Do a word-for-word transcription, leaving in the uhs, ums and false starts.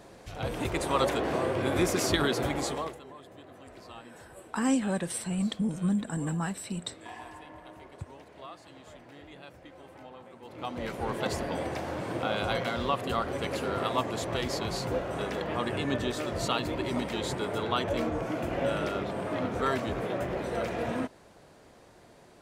I think it's one of the... This is serious. I think it's one of the most beautifully designed... I heard a faint movement under my feet. I think, I think it's world class, and you should really have people from all over the world come here for a festival. I, I, I love the architecture, I love the spaces, the, the, how the images, the size of the images, the, the lighting, uh, very beautiful.